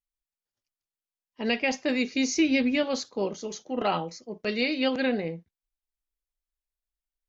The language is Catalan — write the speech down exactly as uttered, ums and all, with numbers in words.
En aquest edifici hi havia les corts, els corrals, el paller i el graner.